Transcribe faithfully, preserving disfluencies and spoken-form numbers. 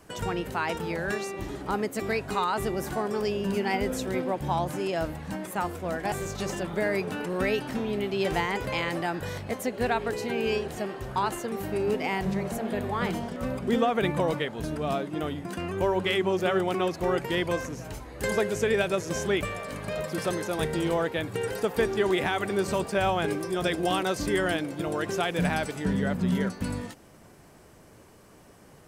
twenty-five years. Um, it's a great cause. It was formerly United Cerebral Palsy of South Florida. This is just a very great community event, and um, it's a good opportunity to eat some awesome food and drink some good wine. We love it in Coral Gables. Uh, you know, you, Coral Gables, everyone knows Coral Gables is it's like the city that doesn't sleep, uh, to some extent like New York, and it's the fifth year we have it in this hotel, and you know, they want us here, and you know, we're excited to have it here year after year.